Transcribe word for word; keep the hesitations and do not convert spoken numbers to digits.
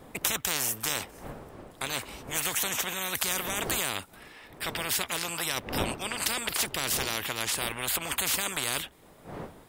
Kepez'de hani yüz doksan üç bin liralık yer vardı ya, kaparası alındı yaptım. Onun tam bitişik parseli arkadaşlar burası. Muhteşem bir yer.